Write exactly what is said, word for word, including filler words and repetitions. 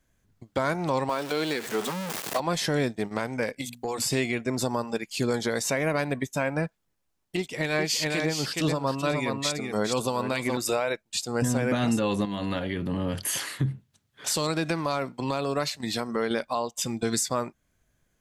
Ben normalde öyle yapıyordum ama şöyle diyeyim, ben de ilk borsaya girdiğim zamanlar iki yıl önce vesaire ben de bir tane ilk enerji İlk enerji şirketlerin uçtuğu şirketlerin uçtuğu zamanlar zamanlar girmiştim böyle. O girmiştim böyle. zamanlar O girip zaman zarar etmiştim vesaire ben biraz. de o zamanlar girdim, evet. Sonra dedim abi bunlarla uğraşmayacağım, böyle altın, döviz falan